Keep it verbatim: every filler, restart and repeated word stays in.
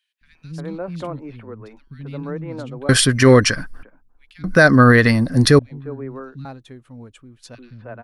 Having thus gone eastwardly to the meridian of the west of Georgia, up that meridian until, until we were latitude from which we set out.